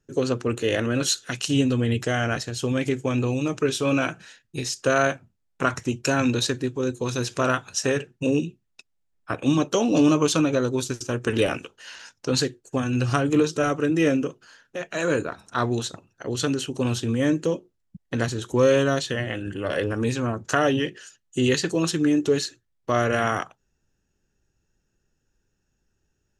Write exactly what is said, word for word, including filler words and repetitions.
cosa porque al menos aquí en Dominicana se asume que cuando una persona está practicando ese tipo de cosas es para ser un, un matón o una persona que le gusta estar peleando. Entonces, cuando alguien lo está aprendiendo, eh, es verdad, abusan, abusan de su conocimiento en las escuelas, en la, en la misma calle, y ese conocimiento es para